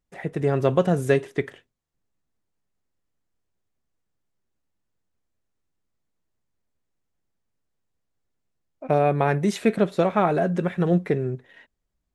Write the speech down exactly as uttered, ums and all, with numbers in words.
الحتة دي هنظبطها ازاي تفتكر؟ آه ما عنديش فكرة بصراحة، على قد ما احنا ممكن